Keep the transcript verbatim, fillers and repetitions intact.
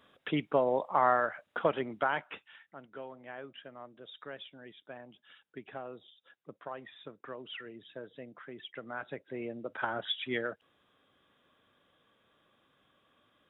people are cutting back on going out and on discretionary spend because the price of groceries has increased dramatically in the past year.